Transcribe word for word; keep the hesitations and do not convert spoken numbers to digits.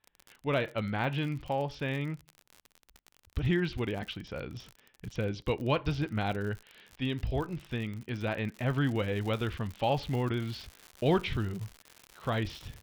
what I imagine Paul saying. But here's what he actually says. It says, "But what does it matter? The important thing is that in every way, whether from false motives or true, Christ